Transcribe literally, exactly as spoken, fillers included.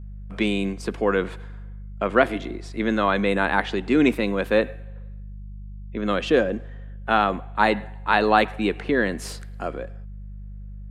being supportive of refugees, even though I may not actually do anything with it, even though I should. Um, I I like the appearance of it.